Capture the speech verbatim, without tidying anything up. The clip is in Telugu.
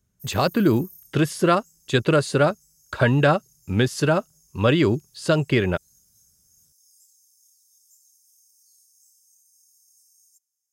ఝాతులు త్రిశ్ర, చతురశ్ర, ఖండ, మిశ్ర మరియు సంకీర్ణ.